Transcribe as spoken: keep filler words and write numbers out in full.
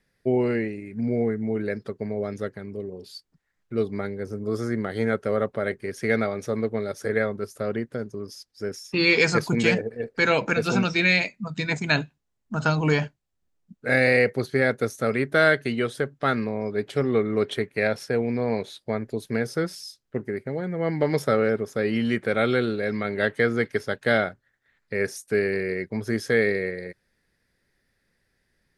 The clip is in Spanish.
muy, muy, muy lento cómo van sacando los, los mangas. Entonces, imagínate ahora para que sigan avanzando con la serie donde está ahorita. Entonces, pues, es, Sí, eso es un, escuché, de- pero, pero es entonces un, no tiene, no tiene final, no está concluida. eh, pues fíjate, hasta ahorita que yo sepa, no. De hecho, lo, lo chequeé hace unos cuantos meses, porque dije, bueno, vam- vamos a ver. O sea, y literal el, el mangaka es de que saca, este, ¿cómo se dice?